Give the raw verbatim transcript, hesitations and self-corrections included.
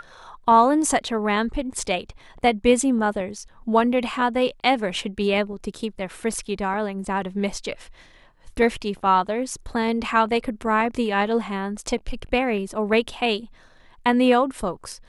all in such a rampant state that busy mothers wondered how they ever should be able to keep their frisky darlings out of mischief. Thrifty fathers planned how they could bribe the idle hands to pick berries or rake hay, and the old folks